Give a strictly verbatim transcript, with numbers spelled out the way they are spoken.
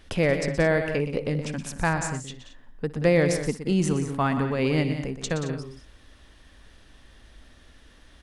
care to barricade the entrance passage, but the bears could easily find a way in if they chose.